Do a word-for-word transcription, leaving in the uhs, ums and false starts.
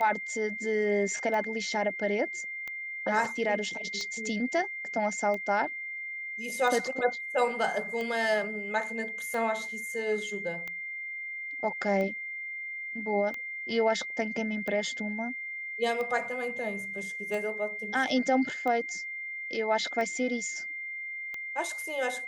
parte de, se calhar, de lixar a parede, a ah, retirar sim, os restos sim. de tinta que estão a saltar. Isso acho que com uma, pressão da, com uma máquina de pressão acho que isso ajuda. Ok, boa. E eu acho que tenho quem me empreste uma. E o meu pai também tem, depois se quiser ele pode ter. Ah, então perfeito. Eu acho que vai ser isso. Acho que sim, eu acho que